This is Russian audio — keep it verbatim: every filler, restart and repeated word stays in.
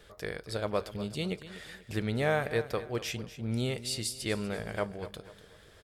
зарабатывания денег, для меня это очень несистемная работа.